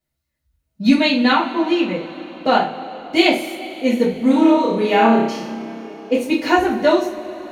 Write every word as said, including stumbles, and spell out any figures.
You may not believe it, but this is the brutal reality. It's because of those